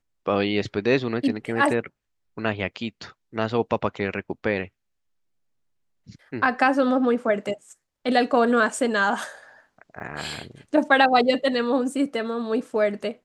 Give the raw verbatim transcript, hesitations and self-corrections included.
Pa- Y después de eso uno Y tiene que a- meter un ajiaquito, una sopa para que recupere. Mm. acá somos muy fuertes. El alcohol no hace nada. Ah, Los paraguayos tenemos un sistema muy fuerte.